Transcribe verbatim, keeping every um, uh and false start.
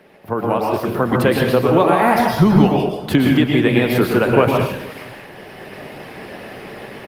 I've heard lots of different permutations of it. Well, I asked Google to give me the answer to that question.